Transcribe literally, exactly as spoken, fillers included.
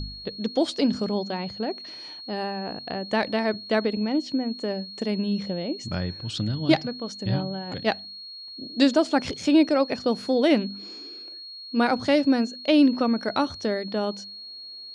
de, de post ingerold eigenlijk. Uh, uh, daar, daar, daar ben ik management uh, trainee geweest. Bij PostNL? Ja, bij PostNL. Ja, uh, okay. ja. Dus dat vlak ging ik er ook echt wel vol in. Maar op een gegeven moment, één, kwam ik erachter dat